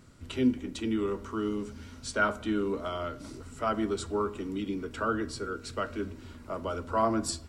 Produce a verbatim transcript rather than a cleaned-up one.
can continue to improve. Staff do uh, fabulous work in meeting the targets that are expected uh, by the province.